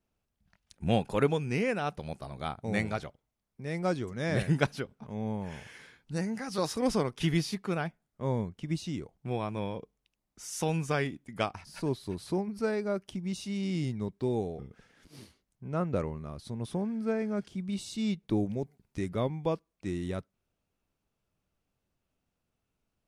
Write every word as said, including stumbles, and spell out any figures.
もうこれもねえなと思ったのが年賀状。年賀状ね。年賀状。年賀状そろそろ厳しくない？うん、厳しいよ。もうあの存在がそうそう、存在が厳しいのと、うん、なんだろうな、その存在が厳しいと思って頑張ってやっ